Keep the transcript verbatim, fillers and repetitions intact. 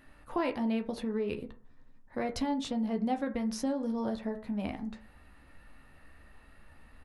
quite unable to read. Her attention had never been so little at her command.